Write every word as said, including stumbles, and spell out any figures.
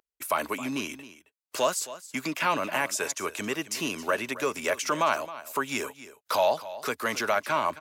You find what you need. Plus, you can count on access to a committed team ready to go the extra mile for you. Call, click Grainger dot com,